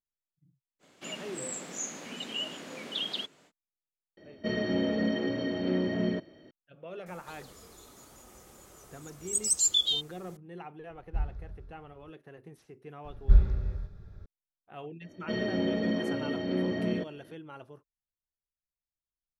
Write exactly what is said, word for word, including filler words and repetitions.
طب بقول لك على حاجه، طب ما تجيلي ونجرب نلعب لعبه كده على الكارت بتاعي، ما انا بقول لك ثلاثين ستين اهوت و... او نسمع كده فيديو مثلا على فور كيه ولا فيلم على فور كيه.